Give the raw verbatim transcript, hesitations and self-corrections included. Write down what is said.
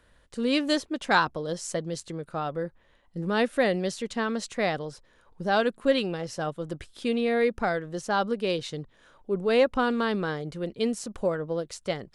"To leave this metropolis," said Mister Micawber, "and my friend Mister Thomas Traddles, without acquitting myself of the pecuniary part of this obligation, would weigh upon my mind to an insupportable extent.